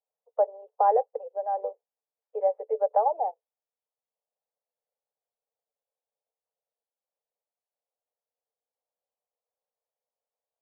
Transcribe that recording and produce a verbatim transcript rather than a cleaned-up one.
पनीर पालक पनीर बना लो। ये रेसिपी बताऊं मैं?